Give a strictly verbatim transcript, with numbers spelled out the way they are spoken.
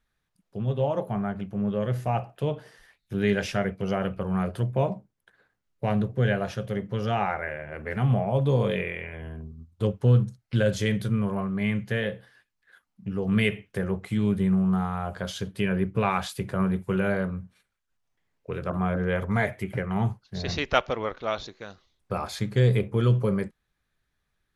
pomodoro. Quando anche il pomodoro è fatto, lo devi lasciare riposare per un altro po'. Quando poi l'hai lasciato riposare bene a modo, e dopo la gente normalmente lo mette, lo chiude in una cassettina di plastica, no? Di quelle, quelle da mare ermetiche, no? Sì, Eh, sì, Tupperware classica. classiche, e poi lo puoi mettere